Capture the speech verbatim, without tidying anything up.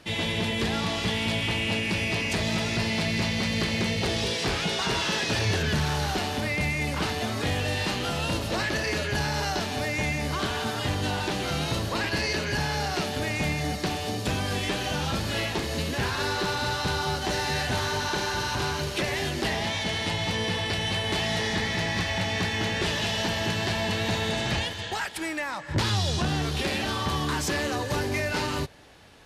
Now, oh, work it on. I said, oh,